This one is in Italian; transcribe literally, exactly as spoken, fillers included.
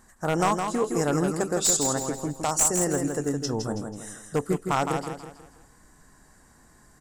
Ranocchio era l'unica persona che contasse nella vita del giovane, dopo il padre che